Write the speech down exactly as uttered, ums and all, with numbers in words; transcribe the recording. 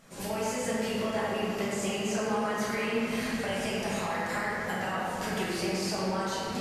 Voices of people that we've been seeing so long on screen, but I think the hard part about producing so much